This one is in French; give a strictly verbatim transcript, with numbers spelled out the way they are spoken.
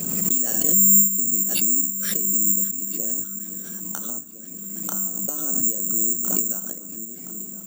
Il a terminé ses études préuniversitaires à Barabiago et Varennes.